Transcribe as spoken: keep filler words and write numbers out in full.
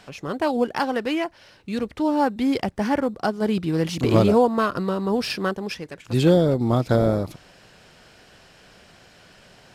معناتها والاغلبيه يربطوها بالتهرب الضريبي ولا الجبائي اللي هو ما ماهوش معناتها مش هيك ديجا معناتها